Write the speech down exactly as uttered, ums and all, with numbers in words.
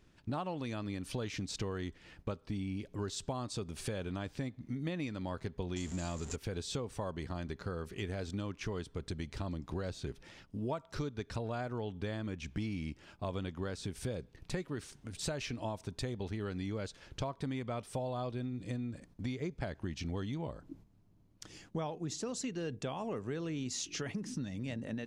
not only on the inflation story, but the response of the Fed. And I think many in the market believe now that the Fed is so far behind the curve, it has no choice but to become aggressive. What could the collateral damage be of an aggressive Fed? Take recession off the table here in the U S. Talk to me about fallout in, in the APAC region where you are. Well, we still see the dollar really strengthening, and, and it